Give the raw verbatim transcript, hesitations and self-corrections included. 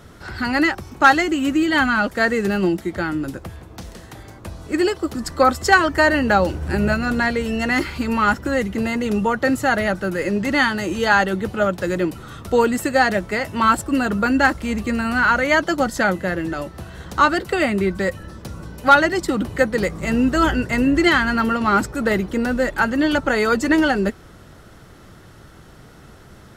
അങ്ങനെ പല രീതിയിലാണ് ആൾക്കാർ ഇതിനെ നോക്കിക്കാണുന്നത്. ഇതിൽ കുറച്ച് ആൾക്കാരുണ്ടാവും എന്താന്ന് പറഞ്ഞാൽ ഇങ്ങനെ ഈ മാസ്ക് ധരിക്കുന്നതിൻ്റെ ഇമ്പോർട്ടൻസ് അറിയാത്തത്. എന്തിനാണ് ഈ ആരോഗ്യ പ്രവർത്തകരും പോലീസുകാരൊക്കെ മാസ്ക് നിർബന്ധമാക്കിയിരിക്കുന്നതെന്ന് അറിയാത്ത കുറച്ച് ആൾക്കാരുണ്ടാവും. അവർക്ക് വേണ്ടിയിട്ട് വളരെ ചുരുക്കത്തിൽ എന്ത് എന്തിനാണ് നമ്മൾ മാസ്ക് ധരിക്കുന്നത്, അതിനുള്ള പ്രയോജനങ്ങൾ എന്തൊക്കെ